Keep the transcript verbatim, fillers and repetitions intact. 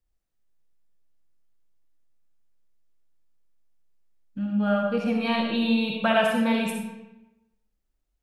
Wow, qué genial. Y para finalizar,